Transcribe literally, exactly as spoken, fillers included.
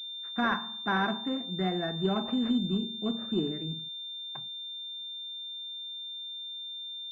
Fa parte della diocesi di Ozieri.